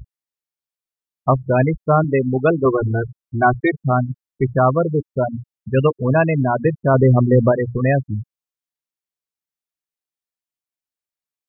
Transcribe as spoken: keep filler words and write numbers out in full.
ਅਫ਼ਗਾਨਿਸਤਾਨ ਦੇ ਮੁਗ਼ਲ ਗਵਰਨਰ ਨਾਸਿਰ ਖਾਨ ਪਿਸ਼ਾਵਰ ਵਿੱਚ ਸਨ ਜਦੋਂ ਉਨ੍ਹਾਂ ਨੇ ਨਾਦਿਰ ਸ਼ਾਹ ਦੇ ਹਮਲੇ ਬਾਰੇ ਸੁਣਿਆ ਸੀ।